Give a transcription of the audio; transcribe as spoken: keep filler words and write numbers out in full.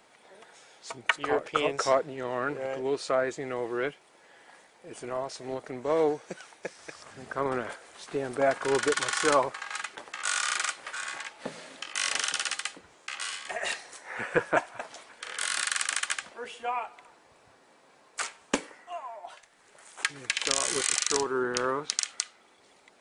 Some European cotton yarn, right. A little sizing over it. It's an awesome looking bow. I think I'm going to stand back a little bit myself. First shot. Oh. Shot with the shorter arrows.